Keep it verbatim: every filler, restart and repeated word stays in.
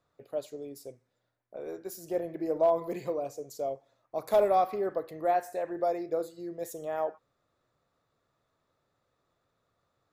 press release, and uh, this is getting to be a long video lesson, so I'll cut it off here, but congrats to everybody, those of you missing out.